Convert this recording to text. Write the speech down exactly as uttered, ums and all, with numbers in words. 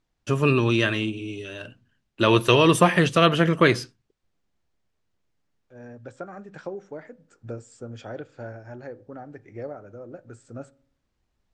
اشوف انه يعني آه، لو اتسوق له صح يشتغل بشكل كويس. آه، بس انا عندي تخوف واحد، بس مش عارف ه- هل هيكون عندك اجابه على ده ولا لا. بس مثلا